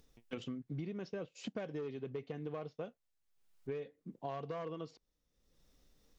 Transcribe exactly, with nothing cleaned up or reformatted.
düşünüyorsun? Biri mesela süper derecede backend'i varsa ve ardı ardına